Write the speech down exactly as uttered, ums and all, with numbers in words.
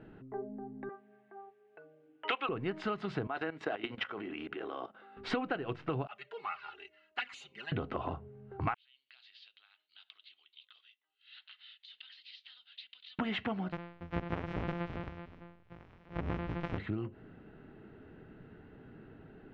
To bylo něco, co se Mařence a Jeníčkovi líbilo. Jsou tady od toho, aby pomáhali. Tak si měli do toho. Mařenka si sedla naproti vodníkovi. A co pak se ti stalo, že potřebuješ pomoc? Chvilku.